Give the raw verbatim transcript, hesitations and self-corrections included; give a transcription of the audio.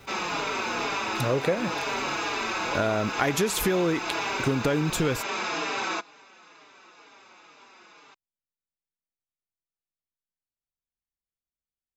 Okay. Um, I just feel like going down to a... Th